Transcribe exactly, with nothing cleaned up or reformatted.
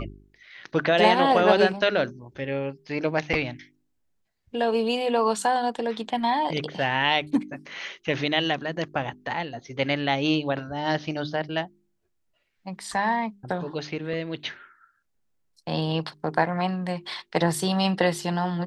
Porque ahora ya no Claro, lo juego viví, tanto LOL, po, pero sí lo pasé bien. lo vivido y lo gozado no te lo quita nadie. Exacto, exacto. Si al final la plata es para gastarla, si tenerla ahí guardada sin usarla, Exacto. tampoco sirve de mucho. Sí, pues totalmente. Pero sí me impresionó mucho